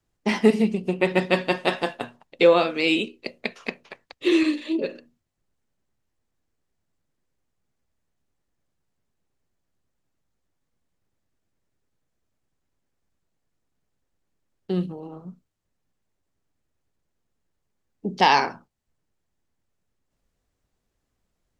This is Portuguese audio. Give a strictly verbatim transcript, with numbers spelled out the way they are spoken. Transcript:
Eu amei. Uhum. Tá.